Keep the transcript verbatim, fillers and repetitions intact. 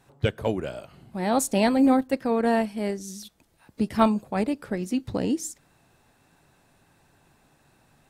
Dakota. Well, Stanley, North Dakota has become quite a crazy place.